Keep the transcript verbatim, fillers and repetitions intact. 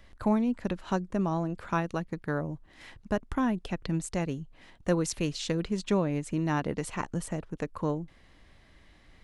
Corny could have hugged them all and cried like a girl, but pride kept him steady, though his face showed his joy as he nodded his hatless head with a cool